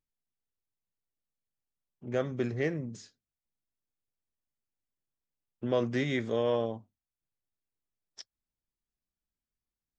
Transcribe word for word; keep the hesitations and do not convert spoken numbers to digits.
جنب الهند. المالديف اه.